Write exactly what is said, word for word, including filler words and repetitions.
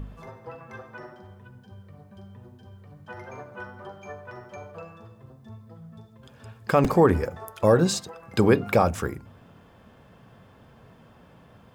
Concordia. Artist, DeWitt Godfrey.